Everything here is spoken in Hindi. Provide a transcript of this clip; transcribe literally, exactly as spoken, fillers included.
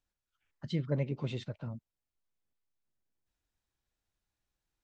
अचीव करने की कोशिश करता हूँ.